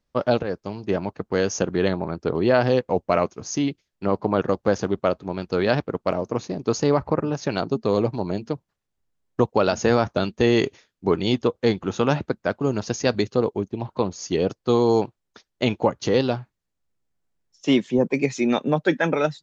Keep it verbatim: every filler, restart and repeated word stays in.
O el reggaetón, digamos que puede servir en el momento de viaje o para otros sí, no como el rock puede servir para tu momento de viaje, pero para otros sí. Entonces ahí vas correlacionando todos los momentos, lo cual hace bastante bonito. E incluso los espectáculos, no sé si has visto los últimos conciertos en Coachella. Sí, fíjate que sí, no, no estoy tan relacionado